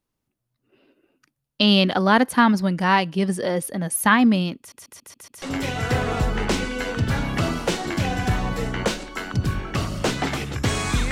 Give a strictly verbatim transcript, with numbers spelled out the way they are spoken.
And a lotta times when God gives us an assignment